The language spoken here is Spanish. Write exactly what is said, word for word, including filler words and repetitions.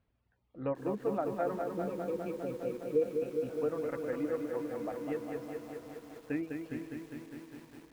Los rusos lanzaron un ataque contra el fuerte y fueron repelidos por combatientes.